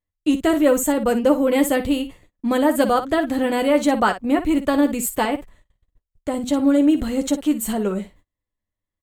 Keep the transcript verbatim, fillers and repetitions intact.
इतर व्यवसाय बंद होण्यासाठी मला जबाबदार धरणाऱ्या ज्या बातम्या फिरताना दिसतायत, त्यांच्यामुळे मी भयचकित झालोय.